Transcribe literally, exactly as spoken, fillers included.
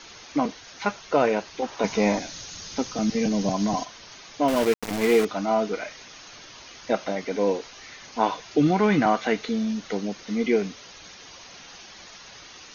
まあ、サッカーやっとったけ、サッカー見るのが、まあ、まあまあ別に見れるかなぐらいやったんやけど、あ、おもろいな、最近と思って見るように